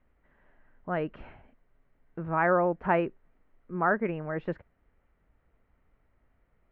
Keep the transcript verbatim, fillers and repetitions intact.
like viral type marketing where it's just